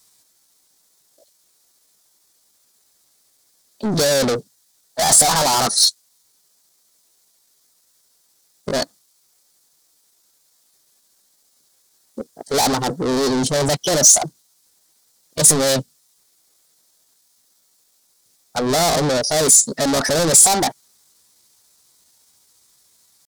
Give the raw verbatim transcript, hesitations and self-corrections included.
جاله. لا الصراحة ما اعرفش. لا لا ما حد مش متذكر الصراحة. اسمه ايه؟ الله، ام قيس، ام كريم السبع.